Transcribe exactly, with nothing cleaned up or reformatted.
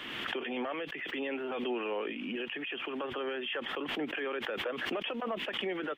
który nie mamy tych pieniędzy za dużo i rzeczywiście służba zdrowia jest dzisiaj absolutnym priorytetem, no trzeba nad takimi wydatkami